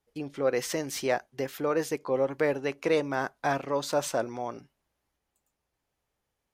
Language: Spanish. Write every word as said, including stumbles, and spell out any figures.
Inflorescencia de flores de color verde crema a rosa salmón.